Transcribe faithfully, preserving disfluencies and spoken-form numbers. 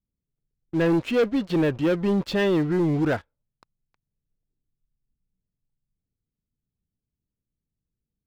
Nantwie bi gyina dua bi nkyɛn renwura.